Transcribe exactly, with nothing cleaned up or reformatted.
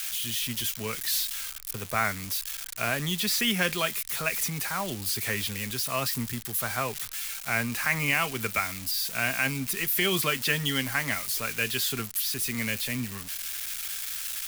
She just works for the band. Uh, and you just see her like collecting towels occasionally and just asking people for help and hanging out with the bands. Uh, and it feels like genuine hangouts, like they're just sort of sitting in a changing room.